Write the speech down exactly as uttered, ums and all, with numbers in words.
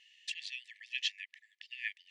This was all the religion that proved liable.